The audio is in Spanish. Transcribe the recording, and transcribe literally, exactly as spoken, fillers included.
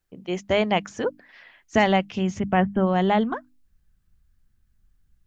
de esta de Naxu, o sea, la que se pasó al alma.